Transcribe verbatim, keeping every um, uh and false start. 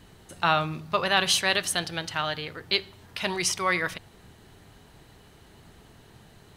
um, but without a shred of sentimentality. It can restore your faith.